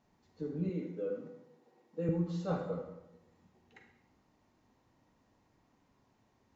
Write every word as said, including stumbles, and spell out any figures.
To leave them, they would suffer.